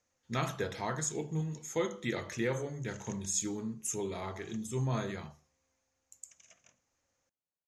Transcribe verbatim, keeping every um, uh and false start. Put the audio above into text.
Nach der Tagesordnung folgt die Erklärung der Kommission zur Lage in Somalia.